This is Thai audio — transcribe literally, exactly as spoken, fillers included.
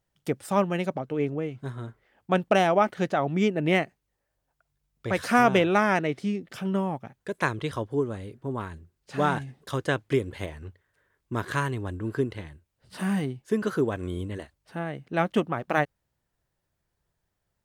เก็บซ่อนไว้ในกระเป๋าตัวเองเว้ย uh-huh. มันแปลว่าเธอจะเอามีดอันเนี้ยไป, ไปฆ่าเบลล่าในที่ข้างนอกอ่ะก็ตามที่เขาพูดไว้เมื่อวานว่าเขาจะเปลี่ยนแผนมาฆ่าในวันรุ่งขึ้นแทนใช่ซึ่งก็คือวันนี้นี่แหละใช่แล้วจุดหมายปลาย